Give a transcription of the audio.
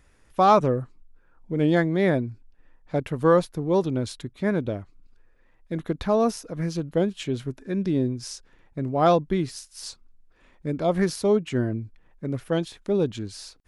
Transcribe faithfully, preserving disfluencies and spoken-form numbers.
father, when a young man, had traversed the wilderness to Canada, and could tell us of his adventures with Indians and wild beasts, and of his sojourn in the French villages,